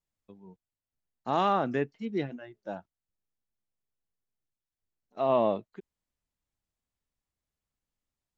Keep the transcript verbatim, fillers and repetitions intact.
여보. 아, 내 팁이 하나 있다. 어, 그,